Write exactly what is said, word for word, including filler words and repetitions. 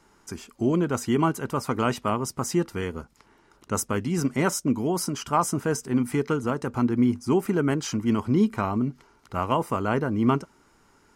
ohne dass jemals etwas Vergleichbares passiert wäre. Dass bei diesem ersten großen Straßenfest in dem Viertel seit der Pandemie so viele Menschen wie noch nie kamen, darauf war leider niemand